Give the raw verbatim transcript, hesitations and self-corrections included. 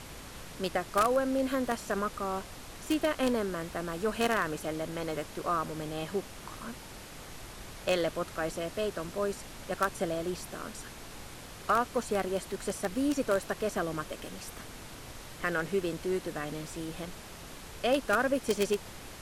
Mitä kauemmin hän tässä makaa, sitä enemmän tämä jo heräämiselle menetetty aamu menee hukkaan. Elle potkaisee peiton pois ja katselee listaansa. Aakkosjärjestyksessä viisitoista kesälomatekemistä. Hän on hyvin tyytyväinen siihen. Ei tarvitsisi sit...